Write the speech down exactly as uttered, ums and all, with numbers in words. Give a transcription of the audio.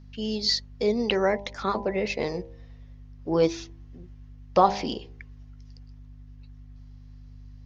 She's in direct competition with Buffy.